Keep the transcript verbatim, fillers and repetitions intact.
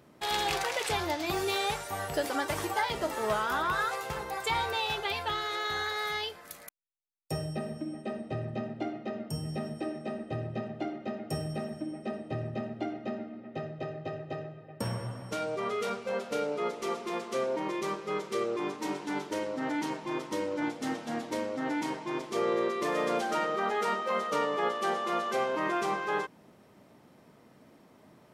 赤ちゃんごめんね。ちょっとまた来たいとこは。じゃあね、バイバ